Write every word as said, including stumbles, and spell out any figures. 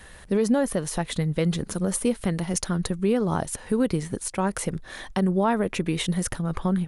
There is no satisfaction in vengeance unless the offender has time to realise who it is that strikes him and why retribution has come upon him.